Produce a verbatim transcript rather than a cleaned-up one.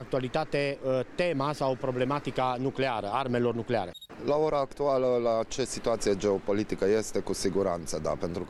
Actualitate, tema sau problematica nucleară, armelor nucleare. La ora actuală, la ce situație geopolitică este, cu siguranță, da, pentru că